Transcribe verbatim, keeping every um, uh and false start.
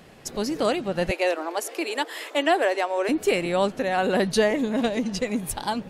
espositori potete chiedere una mascherina e noi ve la diamo volentieri, oltre al gel igienizzante.